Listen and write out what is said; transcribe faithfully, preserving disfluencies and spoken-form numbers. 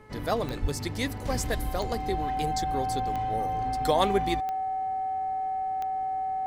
development was to give quests that felt like they were integral to the world. Gone would be